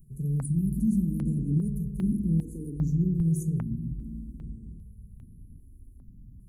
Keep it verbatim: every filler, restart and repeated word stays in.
Transmetres en l'horari matutí a la televisió de la Selva.